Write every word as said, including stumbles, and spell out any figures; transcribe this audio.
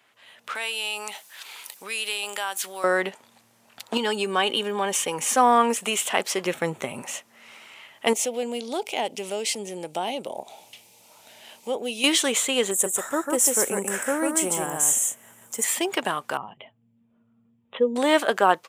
praying, reading God's Word. You know, you might even want to sing songs, these types of different things. And so when we look at devotions in the Bible, what we usually see is it's a, it's a purpose, purpose for encouraging us to think about God, to live a God